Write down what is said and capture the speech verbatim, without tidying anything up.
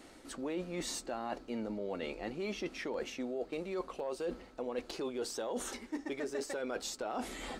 It's where you start in the morning. And here's your choice. You walk into your closet and want to kill yourself because there's so much stuff.